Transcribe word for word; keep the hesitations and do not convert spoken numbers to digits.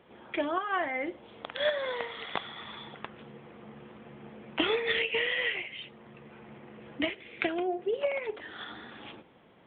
gosh. Oh my gosh. That's so weird.